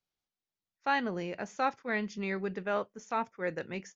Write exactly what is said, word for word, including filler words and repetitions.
Finally, a software engineer would develop the software that makes